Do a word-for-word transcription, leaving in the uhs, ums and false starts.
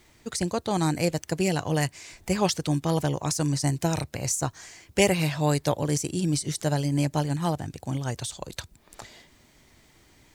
Yksin kotonaan eivätkä vielä ole tehostetun palveluasumisen tarpeessa. Perhehoito olisi ihmisystävällinen ja paljon halvempi kuin laitoshoito.